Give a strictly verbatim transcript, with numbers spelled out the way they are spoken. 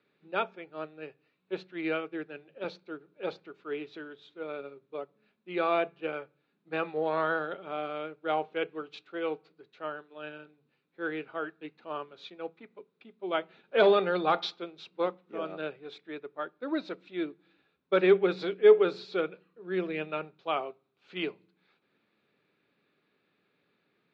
nothing on the history other than Esther Esther Fraser's uh, book, the odd uh, memoir, uh, Ralph Edwards' Trail to the Charmed Land, Harriet Hartley Thomas, you know, people people like Eleanor Luxton's book yeah. on the history of the park. There was a few, but it was it was uh, really an unplowed field.